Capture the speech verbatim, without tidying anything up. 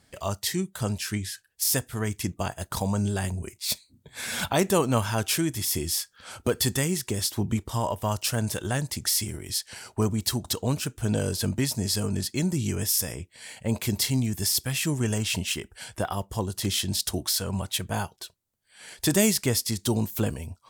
are two countries separated by a common language. I don't know how true this is, but today's guest will be part of our Transatlantic series where we talk to entrepreneurs and business owners in the U S A and continue the special relationship that our politicians talk so much about. Today's guest is Dawn Fleming,